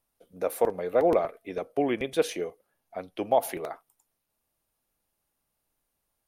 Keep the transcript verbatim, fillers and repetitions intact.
de forma irregular i de pol·linització entomòfila.